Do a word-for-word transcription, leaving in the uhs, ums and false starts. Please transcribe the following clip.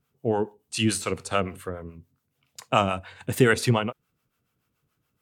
or to use sort of a term from uh, a theorist who might not